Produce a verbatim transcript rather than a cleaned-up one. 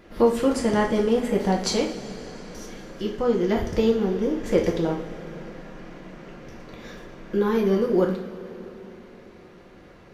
இப்போ ஃப்ரூட்ஸ் எல்லாத்தையுமே சேர்த்தாச்சு. இப்போ இதில் தேன் வந்து சேர்த்துக்கலாம். நான் இது வந்து ஒரு